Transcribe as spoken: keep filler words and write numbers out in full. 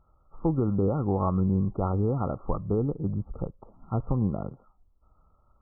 Fogelberg aura mené une carrière à la fois belle et discrète, à son image.